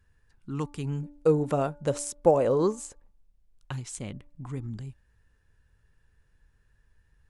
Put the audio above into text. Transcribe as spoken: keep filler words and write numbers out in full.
"Looking over the spoils," I said grimly.